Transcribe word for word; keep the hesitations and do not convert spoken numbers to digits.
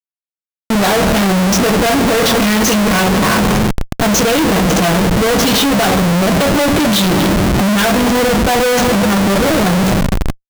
Outcomes with one-coach parenting podcast. On today's episode, we'll teach you about the mythical Khajiit and how these little feathers become little ones.